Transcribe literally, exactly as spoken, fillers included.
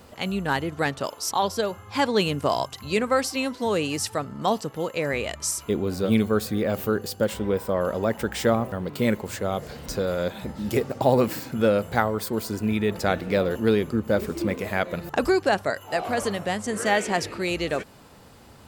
and United Rentals. Also heavily involved, university employees from multiple areas. It was a university effort, especially with our electric shop, our mechanical shop, to get all of the power sources needed tied together. Really a group effort to make it happen. A group effort that President Benson says has created a